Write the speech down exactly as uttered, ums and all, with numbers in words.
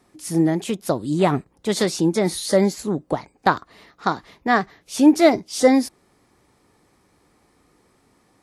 只能去走一样，就是行政申诉管道。好，那行政申